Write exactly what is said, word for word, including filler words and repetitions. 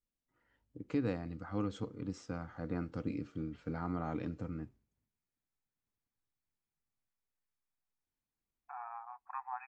كده يعني بحاول اسوق لسه حاليا طريقي في ال- في العمل على الانترنت.